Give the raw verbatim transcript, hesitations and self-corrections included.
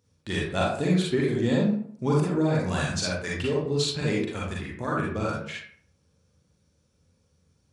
Did that thing speak again? With a right glance at the guiltless pate of the departed Budge.